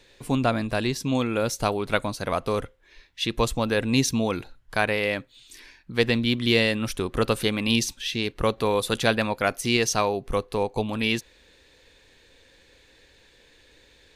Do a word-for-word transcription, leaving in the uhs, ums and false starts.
Fundamentalismul ăsta ultraconservator și postmodernismul care vede în Biblie, nu știu, protofeminism și proto-socialdemocrație sau proto-comunism,